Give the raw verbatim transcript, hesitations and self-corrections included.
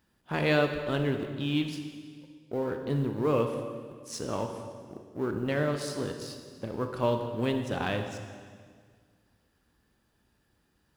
High up under the eaves or in the roof itself were narrow slits that were called wind's eyes.